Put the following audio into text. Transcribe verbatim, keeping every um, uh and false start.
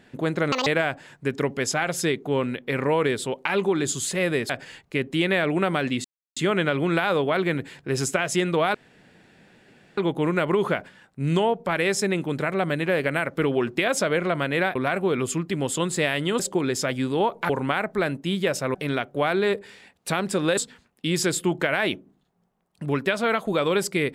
encuentran la manera de tropezarse con errores o algo le sucede, que tiene alguna maldición en algún lado o alguien les está haciendo algo con una bruja, no parecen encontrar la manera de ganar, pero volteas a ver la manera a lo largo de los últimos once años, les ayudó a formar plantillas en la cual Tom Telesco, y dices tú, caray, volteas a ver a jugadores que